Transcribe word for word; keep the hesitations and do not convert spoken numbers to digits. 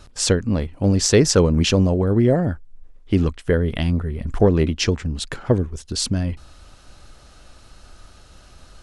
Certainly. Only say so, and we shall know where we are. He looked very angry, and poor Lady Chiltern was covered with dismay.